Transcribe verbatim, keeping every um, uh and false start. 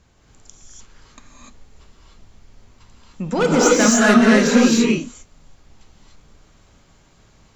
Будешь со мной дружить?